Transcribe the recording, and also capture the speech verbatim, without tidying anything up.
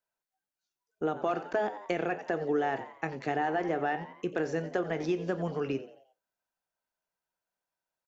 La porta és rectangular, encarada a llevant i presenta una llinda monolític.